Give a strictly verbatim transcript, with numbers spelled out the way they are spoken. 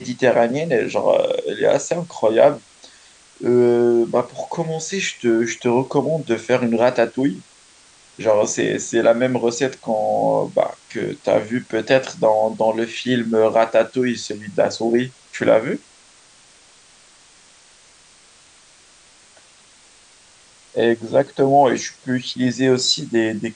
méditerranéenne, elle, genre, euh, elle est assez incroyable. Euh, bah pour commencer, je te, je te recommande de faire une ratatouille. Genre, c'est, c'est la même recette qu'on, bah, que tu as vu peut-être dans, dans le film Ratatouille, celui de la souris. Tu l'as vu? Exactement, et je peux utiliser aussi des, des